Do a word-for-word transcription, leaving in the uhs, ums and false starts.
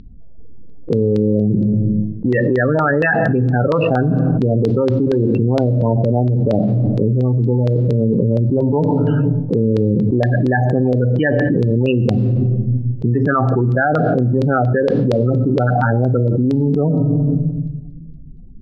Eh, y, de, y de alguna manera desarrollan durante todo el siglo diecinueve, estamos hablando, o sea, pensemos un poco en el, en el tiempo, eh, la, la semiología eh, médica. Empiezan a ocultar, empiezan a hacer diagnósticos al método clínico